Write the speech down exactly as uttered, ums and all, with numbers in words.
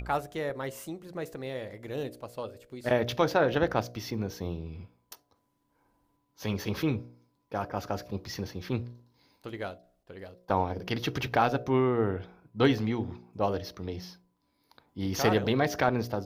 casa que é mais simples, mas também é grande, espaçosa, tipo isso. É, tipo, sabe, já vê aquelas piscinas sem... Sem, sem fim? Aquelas casas que tem piscina sem fim? Tô ligado, tô ligado. Então, é aquele tipo de casa por dois mil dólares por mês. E Caramba. Seria bem mais caro nos Estados